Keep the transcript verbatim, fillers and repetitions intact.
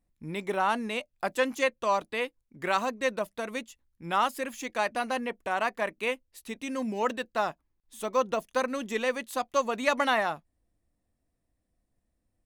ਨਿਗਰਾਨ ਨੇ ਅਚਨਚੇਤ ਤੌਰ 'ਤੇ ਗ੍ਰਾਹਕ ਦੇ ਦਫ਼ਤਰ ਵਿੱਚ ਨਾ ਸਿਰਫ਼ ਸ਼ਿਕਾਇਤਾਂ ਦਾ ਨਿਪਟਾਰਾ ਕਰਕੇ ਸਥਿਤੀ ਨੂੰ ਮੋੜ ਦਿੱਤਾ, ਸਗੋਂ ਦਫ਼ਤਰ ਨੂੰ ਜ਼ਿਲ੍ਹੇ ਵਿੱਚ ਸਭ ਤੋਂ ਵਧੀਆ ਬਣਾਇਆ।